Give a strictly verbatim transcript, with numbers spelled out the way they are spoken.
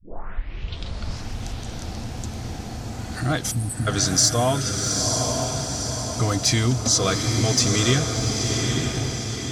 Alright, five is installed. Going to select multimedia.